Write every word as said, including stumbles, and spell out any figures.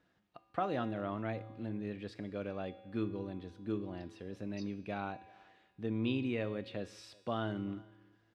probably on their own, right? And they're just going to go to like Google and just Google answers. And then you've got the media, which has spun